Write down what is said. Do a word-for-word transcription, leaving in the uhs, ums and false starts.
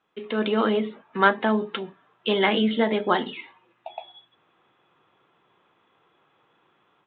El territorio es Mata Utu, en la isla de Wallis.